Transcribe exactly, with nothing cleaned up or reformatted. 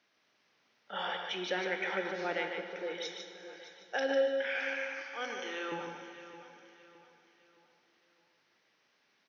Oh, jeez, I'm retarded. Why'd I pick place? Edit. Undo.